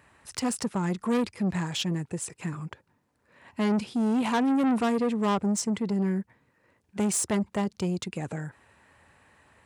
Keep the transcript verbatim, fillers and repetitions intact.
testified great compassion at this account, and he, having invited Robinson to dinner, they spent that day together.